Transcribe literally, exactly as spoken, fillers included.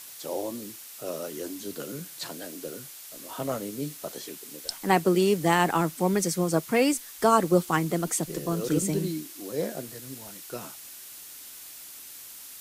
좋은 어, 연주들, 찬양들 하나님이 받으실 겁니다. And I believe that our performance as well as our praise, God will find them acceptable and pleasing. 어른들이 왜 안 되는 거 하니까